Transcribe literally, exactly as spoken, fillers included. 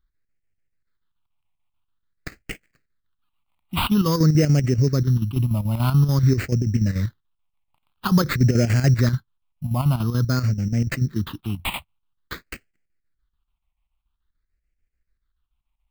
Isi ụlọ ọrụ ndị ama Jehova dị n'Ugedima nwere anụ ọhịa ụfọdụ bi na ya. A gbachibidoro ha aja mgbe a na-arụ ebe ahụ na nineteen eighty-eight.